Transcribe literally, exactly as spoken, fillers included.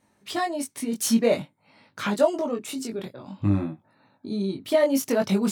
피아니스트의 집에 가정부로 취직을 해요. 음. 이 피아니스트가 되고